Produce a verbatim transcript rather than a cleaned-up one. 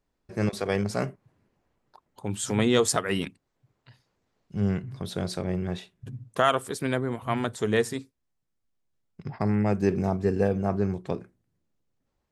اتنين وسبعين مثلا. خمسمية وسبعين. امم خمسمية وسبعين ماشي. تعرف اسم النبي محمد ثلاثي؟ محمد بن عبد الله بن عبد المطلب.